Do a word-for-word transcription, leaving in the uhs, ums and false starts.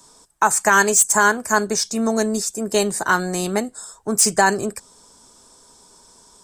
Afghanistan kann Bestimmungen nicht in Genf annehmen und sie dann in